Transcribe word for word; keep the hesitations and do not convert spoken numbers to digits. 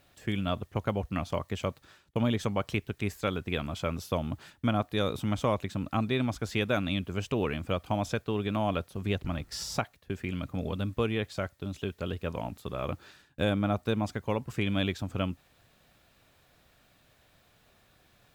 fyllnad, plocka bort några saker, så att de har liksom bara klippt och klistrat lite grann, känns som. Men att jag, som jag sa, att liksom, anledningen man ska se den är ju inte för storyn, för att har man sett originalet så vet man exakt hur filmen kommer gå. Den börjar exakt och den slutar likadant sådär. Men att man ska kolla på filmen liksom för de